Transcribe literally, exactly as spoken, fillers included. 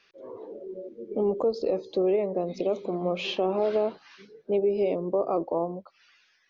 umukozi afite uburenganzira ku mushahara n ibihembo agombwa